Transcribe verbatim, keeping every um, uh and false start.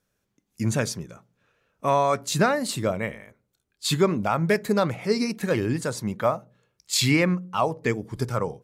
인사했습니다. 어, 지난 시간에 지금 남베트남 헬게이트가 열리지 않습니까? 지엠 아웃되고 구테타로